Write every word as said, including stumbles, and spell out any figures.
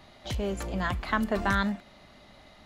Cheers in our camper van.